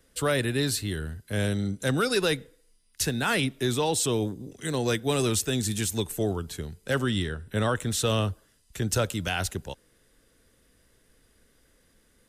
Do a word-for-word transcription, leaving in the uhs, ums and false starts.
That's right. It is here. And and really, like, tonight is also, you know, like one of those things you just look forward to every year in Arkansas, Kentucky basketball.